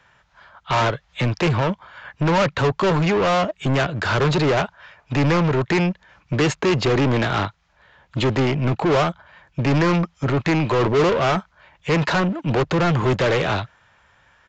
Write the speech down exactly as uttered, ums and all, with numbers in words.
ᱟᱨ ᱮᱱᱛᱮ ᱦᱚᱸ ᱱᱚᱣᱟ ᱴᱷᱟᱹᱣᱠᱟᱹ ᱦᱩᱭᱩᱜᱼᱟ ᱤᱧᱟᱹᱜ ᱜᱷᱟᱨᱚᱸᱡᱽ ᱨᱮᱭᱟᱜ ᱫᱤᱱᱟᱹᱢ ᱨᱩᱴᱤᱱ ᱵᱮᱥᱛᱮ ᱡᱟᱹᱨᱤ ᱢᱮᱱᱟᱜᱼᱟ। ᱡᱩᱫᱤ ᱱᱩᱠᱩᱣᱟᱜ ᱫᱤᱱᱟᱹᱢ ᱨᱩᱴᱤᱱ ᱜᱚᱲᱵᱚᱲᱚᱜᱼᱟ ᱮᱱᱠᱷᱟᱱ ᱵᱚᱛᱚᱨᱟᱱ ᱦᱩᱭ ᱫᱟᱲᱮᱭᱟᱜᱼᱟ।